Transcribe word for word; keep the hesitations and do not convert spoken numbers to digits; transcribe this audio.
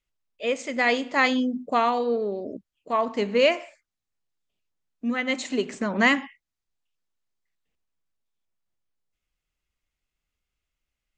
Esse daí tá em qual, qual T V? Não é Netflix, não, né?